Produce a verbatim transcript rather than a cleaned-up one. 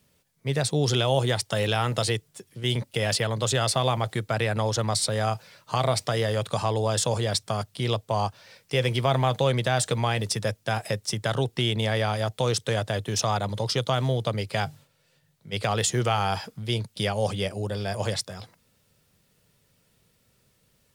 Mitäs uusille ohjastajille antaisit vinkkejä? Siellä on tosiaan salamakypäriä nousemassa ja harrastajia, jotka haluaisi ohjastaa kilpaa. Tietenkin varmaan toi, mitä äsken mainitsit, että, että sitä rutiinia ja, ja toistoja täytyy saada, mutta onko jotain muuta, mikä, mikä olisi hyvää vinkkiä ohje uudelle ohjastajalle?